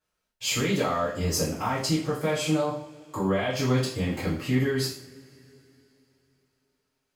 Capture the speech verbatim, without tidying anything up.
Sridhar is an I T professional, graduate in computers